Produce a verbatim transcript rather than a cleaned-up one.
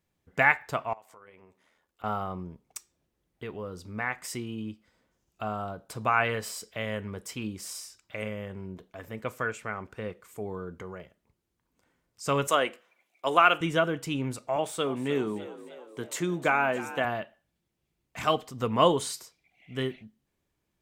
back to offering. Um, it was Maxey, uh, Tobias, and Matisse, and I think a first round pick for Durant. So it's like a lot of these other teams also knew the two guys that helped the most that